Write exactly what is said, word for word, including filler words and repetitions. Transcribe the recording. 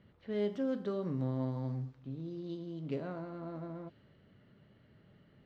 Vedo domanda.